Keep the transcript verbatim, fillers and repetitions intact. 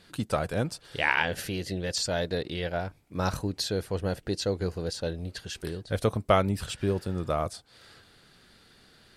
Key tight end. Ja, een veertien wedstrijden era. Maar goed, uh, volgens mij heeft Pitts ook heel veel wedstrijden niet gespeeld. Hij heeft ook een paar niet gespeeld, inderdaad.